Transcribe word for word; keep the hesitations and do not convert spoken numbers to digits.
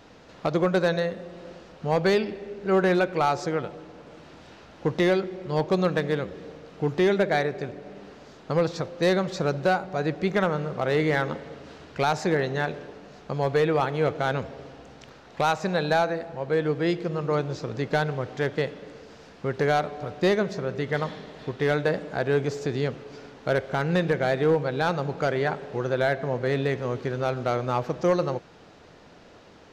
അതുകൊണ്ട് തന്നെ മൊബൈലിലൂടെയുള്ള ക്ലാസ്സുകൾ കുട്ടികൾ നോക്കുന്നുണ്ടെങ്കിലും കുട്ടികളുടെ കാര്യത്തിൽ നമ്മൾ പ്രത്യേകം ശ്രദ്ധ പതിപ്പിക്കണമെന്ന് പറയുകയാണ്. ക്ലാസ് കഴിഞ്ഞാൽ മൊബൈൽ വാങ്ങി വെക്കാനും ക്ലാസ്സിനല്ലാതെ മൊബൈൽ ഉപയോഗിക്കുന്നുണ്ടോ എന്ന് ശ്രദ്ധിക്കാനും ഒറ്റയ്ക്ക് വീട്ടുകാർ പ്രത്യേകം ശ്രദ്ധിക്കണം. കുട്ടികളുടെ ആരോഗ്യസ്ഥിതിയും അവരുടെ കണ്ണിൻ്റെ കാര്യവുമെല്ലാം നമുക്കറിയാം. കൂടുതലായിട്ട് മൊബൈലിലേക്ക് നോക്കിയിരുന്നാൽ ഉണ്ടാകുന്ന ആപത്തുകൾ നമുക്ക്